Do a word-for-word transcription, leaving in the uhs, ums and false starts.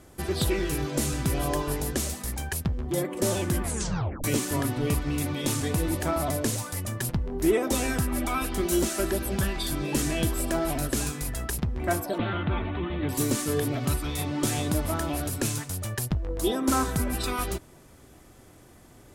verstehen, ja. Der Krebs, Weg und Grid nehmen wir in Chaos. Wir werden makellos, versetzen Menschen in Ekstase. Ganz klar, ungesund, Filme, Wasser in meine Vase. Wir machen Schatten.